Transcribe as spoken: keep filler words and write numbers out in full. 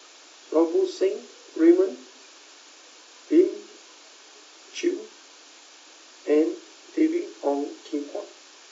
Robusing, Raymond, Lim Chew, and David Ong Kim Hwa.